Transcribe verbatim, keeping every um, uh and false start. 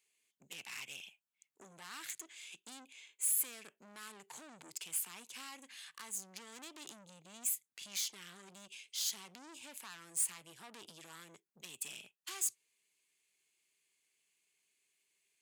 ببره. اون وقت این سر مالکوم بود که سعی کرد از جانب انگلیس پیشنهادی شبیه فرانسوی ها به ایران بده. پس